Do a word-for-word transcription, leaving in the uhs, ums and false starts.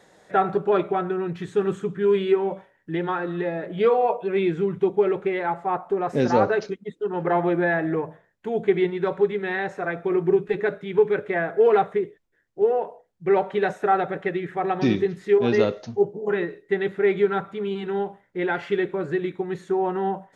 tanto poi quando non ci sono su più io, le, le, io risulto quello che ha fatto la strada, esatto. E quindi sono bravo e bello. Tu che vieni dopo di me sarai quello brutto e cattivo, perché o, la o blocchi la strada perché devi fare la manutenzione, sì, esatto. Oppure te ne freghi un attimino e lasci le cose lì come sono